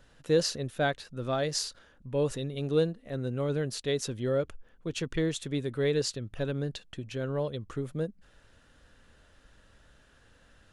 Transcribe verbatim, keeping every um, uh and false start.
This, in fact, the vice, both in England and the northern states of Europe, which appears to be the greatest impediment to general improvement.